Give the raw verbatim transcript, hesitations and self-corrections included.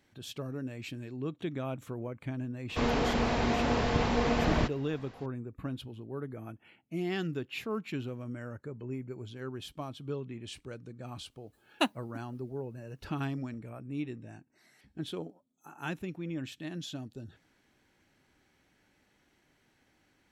to start a nation. They looked to God for what kind of nation to establish. They tried to live according to the principles of the Word of God. And the churches of America believed it was their responsibility to spread the gospel around the world at a time when God needed that. And so I think we need to understand something.